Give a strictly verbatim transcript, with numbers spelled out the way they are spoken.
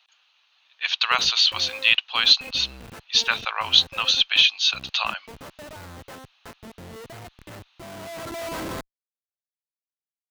If Darasus was indeed poisoned, his death aroused no suspicions at the time.